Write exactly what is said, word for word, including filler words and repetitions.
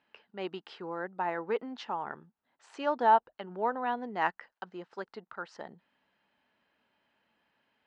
may be cured by a written charm, sealed up and worn around the neck of the afflicted person.